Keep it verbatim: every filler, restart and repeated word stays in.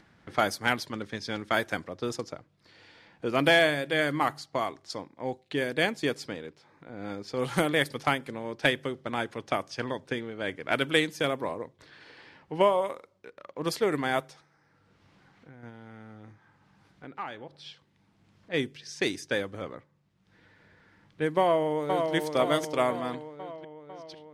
färg som helst, men det finns ju en färgtemperatur så att säga. Utan det, det är max på allt. Som, och eh, det är inte så jättesmidigt. Eh, så jag har lekt med tanken att tejpa upp en iPod Touch eller någonting vid väggen. Eh, det blir inte så jävla bra då. Och, vad, och då slog det mig att eh, en iWatch är ju precis det jag behöver. Det är bara att lyfta vänsterarmen.